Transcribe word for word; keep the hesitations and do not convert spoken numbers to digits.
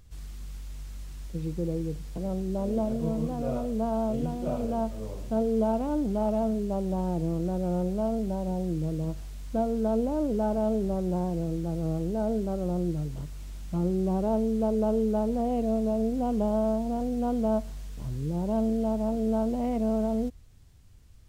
Così quella lì la la la la la la la la la la la la la la la la la la la la la la